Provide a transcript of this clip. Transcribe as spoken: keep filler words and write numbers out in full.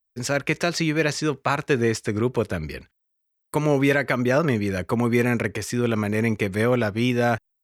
pensar, ¿qué tal si yo hubiera sido parte de este grupo también? ¿Cómo hubiera cambiado mi vida? ¿Cómo hubiera enriquecido la manera en que veo la vida?